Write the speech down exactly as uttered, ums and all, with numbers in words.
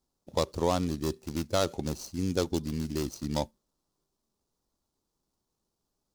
quattro anni di attività come sindaco di Millesimo.